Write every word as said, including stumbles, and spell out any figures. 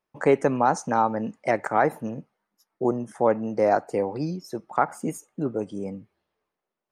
Konkrete Maßnahmen ergreifen und von der Theorie zur Praxis übergehen.